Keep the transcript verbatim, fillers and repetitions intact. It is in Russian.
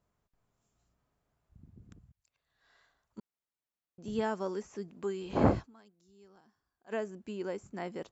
Дьяволы судьбы, могила разбилась на вертеп.